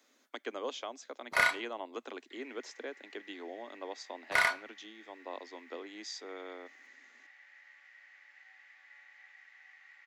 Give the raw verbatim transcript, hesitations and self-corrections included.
Maar ik heb dan wel chance gehad en ik heb meegedaan aan letterlijk één wedstrijd en ik heb die gewonnen. En dat was van High Energy, van zo'n Belgisch... Uh...